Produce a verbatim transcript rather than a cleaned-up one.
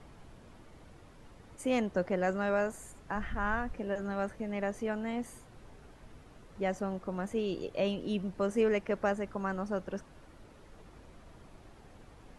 Siento que las nuevas, ajá, que las nuevas generaciones ya son como así, e imposible que pase como a nosotros.